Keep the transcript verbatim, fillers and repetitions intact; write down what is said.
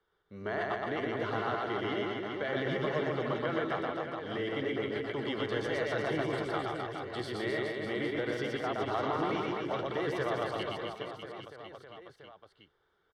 میں اپنے امتحانات کے لیے پہلے ہی بہت مکمل کر لیتا تھا، لیکن ایک ٹکٹوں کی وجہ سے ایسا نہیں ہو سکا، جس نے میری درسی کتاب ادھار مانگ لی اور دیر سے واپس کی۔